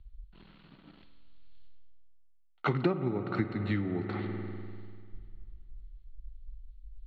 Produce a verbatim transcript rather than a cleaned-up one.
Когда был открыт идиот?